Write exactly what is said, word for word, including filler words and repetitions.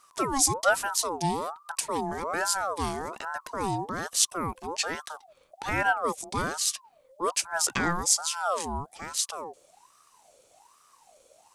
There is a difference indeed between my missing you and the plain bread Scorpion Jacob, painted with dust, which was Alice's usual custom.